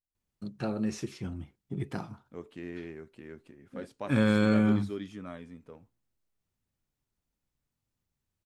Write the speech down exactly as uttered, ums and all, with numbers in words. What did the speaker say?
Ele tava nesse filme. Ele tava. Ok, ok, ok. Faz parte dos É, Vingadores originais, então.